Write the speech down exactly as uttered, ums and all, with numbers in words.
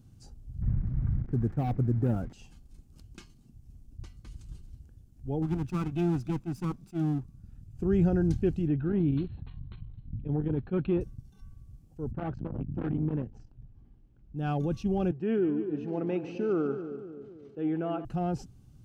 to the top of the Dutch. What we're going to try to do is get this up to three hundred fifty degrees, and we're going to cook it for approximately thirty minutes. Now what you want to do is you want to make sure that you're not constantly